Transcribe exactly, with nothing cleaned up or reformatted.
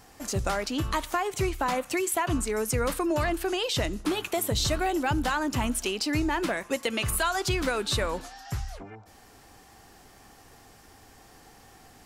Authority at five three five, three seven zero zero for more information. Make this a sugar and rum Valentine's Day to remember with the Mixology Roadshow.